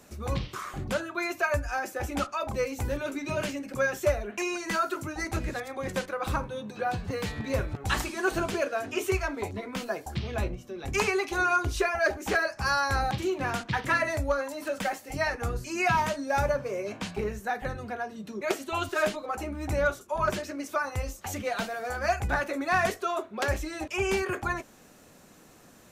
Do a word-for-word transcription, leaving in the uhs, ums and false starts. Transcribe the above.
donde voy a estar hasta haciendo updates de los videos recientes que voy a hacer y de otros proyectos que también voy a estar trabajando durante el invierno. Así que no se lo pierdan y síganme, denme un like, un like, necesito un like. Y le quiero dar un shout out especial a Tina, a Karen Guadanizos Castellanos y a Laura B, que está creando un canal de YouTube. Gracias a todos ustedes por compartir mis videos o hacerse mis fans. Así que a ver, a ver, a ver, para terminar esto voy a decir y recuerden